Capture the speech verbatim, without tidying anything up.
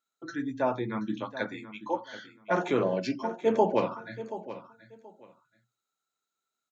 accreditata in ambito accademico, archeologico e popolare.